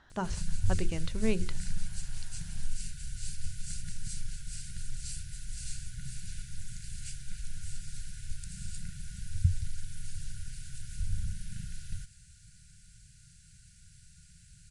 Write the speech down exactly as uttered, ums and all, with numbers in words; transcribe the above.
Thus I begin to read.